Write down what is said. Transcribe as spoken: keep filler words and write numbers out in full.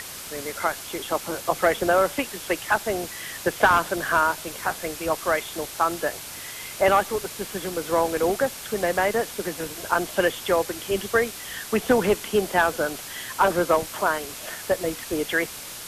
In the Christchurch op- operation, they were effectively cutting the staff in half and cutting the operational funding. And I thought this decision was wrong in August when they made it because it was an unfinished job in Canterbury. We still have ten thousand unresolved claims that need to be addressed.